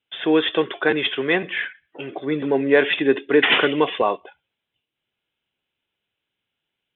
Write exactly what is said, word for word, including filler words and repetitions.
Pessoas estão tocando instrumentos, incluindo uma mulher vestida de preto tocando uma flauta.